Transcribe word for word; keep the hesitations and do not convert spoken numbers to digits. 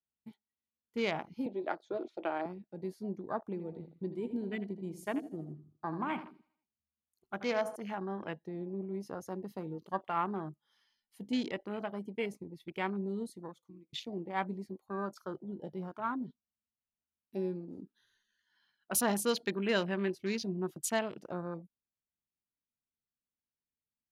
det er helt vildt aktuelt for dig, og det er sådan, du oplever det, men det er ikke nødvendigvis sandheden om mig. Og det er også det her med, at øh, nu Louise også anbefalede, drop dramaet. Fordi at noget, der er rigtig væsentligt, hvis vi gerne vil mødes i vores kommunikation, det er, at vi ligesom prøver at træde ud af det her drama. Øhm, og så har jeg siddet og spekuleret her, mens Louise hun har fortalt, og